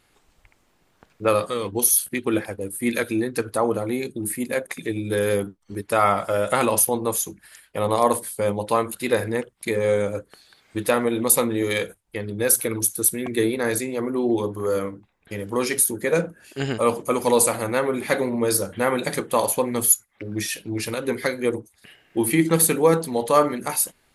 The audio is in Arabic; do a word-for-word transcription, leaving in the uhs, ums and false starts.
لا لا، آه، بص، في كل حاجة. في الأكل اللي أنت بتتعود عليه، وفي الأكل اللي بتاع آه، أهل أسوان نفسه. يعني أنا أعرف مطاعم كتيرة هناك آه، بتعمل مثلا، يعني الناس كانوا مستثمرين جايين عايزين يعملوا ب- يعني بروجيكتس وكده. مهم. قالوا قالوا خلاص احنا هنعمل حاجة مميزة، نعمل الأكل بتاع أسوان نفسه، ومش مش هنقدم حاجة غيره. وفي في نفس الوقت مطاعم من أحسن